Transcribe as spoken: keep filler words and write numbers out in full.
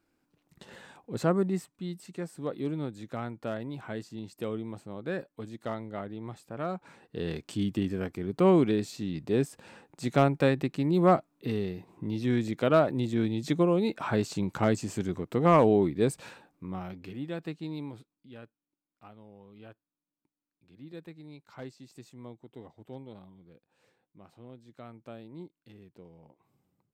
おしゃべりスピーチキャスは夜の時間帯に配信しておりますので、お時間がありましたら、えー、聞いていただけると嬉しいです。時間帯的には、えー、にじゅうじからにじゅうにじ頃に配信開始することが多いです。まあゲリラ的にもやあのやゲリラ的に開始してしまうことがほとんどなので、まあその時間帯にえっと